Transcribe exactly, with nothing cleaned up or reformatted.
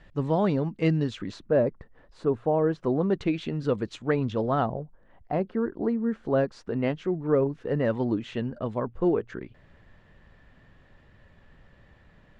The volume, in this respect, so far as the limitations of its range allow, accurately reflects the natural growth and evolution of our poetry.